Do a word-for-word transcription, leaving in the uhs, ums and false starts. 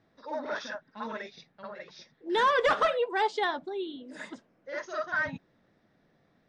Oh, Russia. I want to eat you. I want to eat you. No, don't eat Russia, please. It's so tiny.